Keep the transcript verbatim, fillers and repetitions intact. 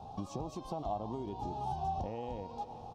Biz çalışıp sana araba üretiyoruz. Eee